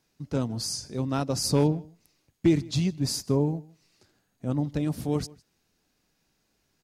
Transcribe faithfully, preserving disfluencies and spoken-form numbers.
Cantamos, eu nada sou, perdido estou, eu não tenho força.